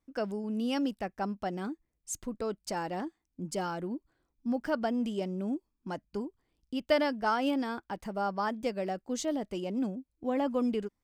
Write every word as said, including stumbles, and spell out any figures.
ಕಂಪಕವು ನಿಯಮಿತ ಕಂಪನ, ಸ್ಫುಟೋಚ್ಚಾರ, ಜಾರು, ಮುಖಬಂದಿಯನ್ನು ಮತ್ತು ಇತರ ಗಾಯನ ಅಥವಾ ವಾದ್ಯಗಳ ಕುಶಲತೆಯನ್ನು ಒಳಗೊಂಡಿರುತ್ತದೆ.